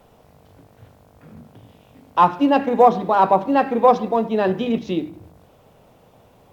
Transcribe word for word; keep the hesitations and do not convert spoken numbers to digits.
Αυτήν ακριβώς, λοιπόν, από αυτήν ακριβώς λοιπόν την αντίληψη